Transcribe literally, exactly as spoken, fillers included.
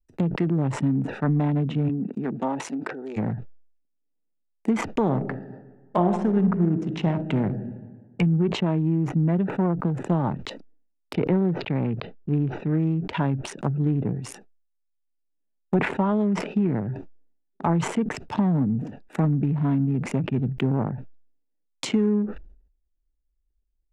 Expected Lessons from Managing Your Boston Career. This book also includes a chapter in which I use metaphorical thought to illustrate these three types of leaders. What follows here are six poems from Behind the Executive Door, two